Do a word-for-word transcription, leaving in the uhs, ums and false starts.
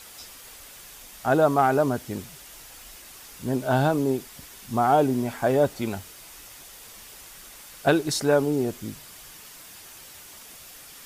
على معلمة من أهم معالم حياتنا الإسلامية